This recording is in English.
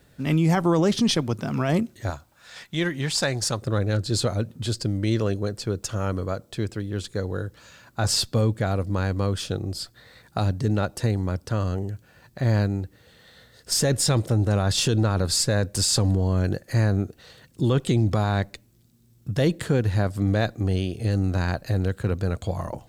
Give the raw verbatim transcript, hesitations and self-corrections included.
and you have a relationship with them, right? Yeah. You're, you're saying something right now. Just, I just immediately went to a time about two or three years ago where I spoke out of my emotions, uh, did not tame my tongue, and said something that I should not have said to someone. And looking back, they could have met me in that and there could have been a quarrel.